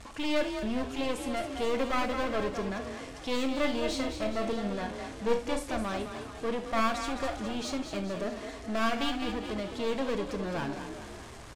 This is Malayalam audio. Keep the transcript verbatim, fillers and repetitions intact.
ന്യൂക്ലിയർ ന്യൂക്ലിയസിന് കേടുപാടുകൾ വരുത്തുന്ന കേന്ദ്ര ലീഷൻ എന്നതിൽ നിന്ന് വ്യത്യസ്തമായി ഒരു പാർശ്വിക ലീഷൻ എന്നത് നാഡീവ്യൂഹത്തിന് കേടുവരുത്തുന്നതാണ്.